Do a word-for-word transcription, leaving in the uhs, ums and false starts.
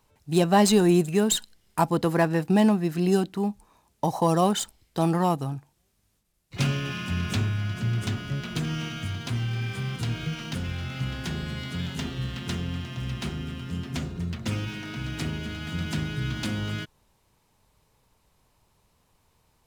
Διαβάζει ο ίδιος από το βραβευμένο βιβλίο του «Ο χορός των Ρόδων».